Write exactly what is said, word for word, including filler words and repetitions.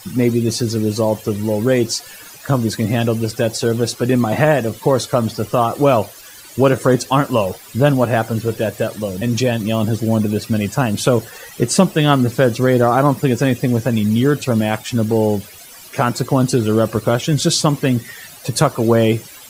maybe this is a result of low rates. Companies can handle this debt service. But in my head, of course, comes the thought, well, what if rates aren't low? Then what happens with that debt load? And Janet Yellen has warned of this many times. So it's something on the Fed's radar. I don't think it's anything with any near-term actionable consequences or repercussions, just something to tuck away